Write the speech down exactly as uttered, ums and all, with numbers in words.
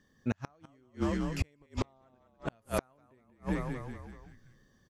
and how you came upon uh, founding